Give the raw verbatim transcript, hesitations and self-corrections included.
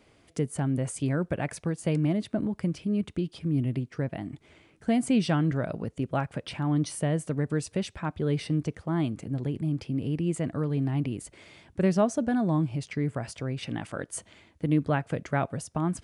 Did some this year, but experts say management will continue to be community-driven. Clancy Gendreau with the Blackfoot Challenge says the river's fish population declined in the late nineteen eighties and early nineties, but there's also been a long history of restoration efforts. The new Blackfoot Drought Response